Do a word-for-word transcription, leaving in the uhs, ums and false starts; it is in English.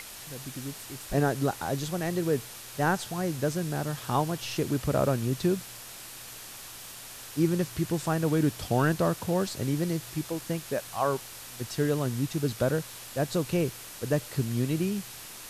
because it's, it's and I, I just want to end it with, that's why it doesn't matter how much shit we put out on YouTube. Even if people find a way to torrent our course, and even if people think that our material on YouTube is better, that's okay. But that community